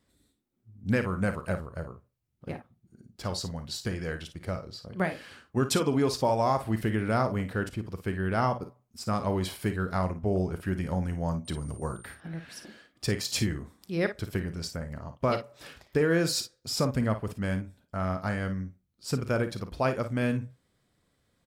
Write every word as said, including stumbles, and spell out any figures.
Never, never, ever, ever. Like, yeah. Tell someone to stay there just because. Like, right. We're till the wheels fall off. We figured it out. We encourage people to figure it out, but it's not always figure outable if you're the only one doing the work. one hundred percent. It takes two yep. to figure this thing out. But yep. there is something up with men. Uh, I am sympathetic to the plight of men.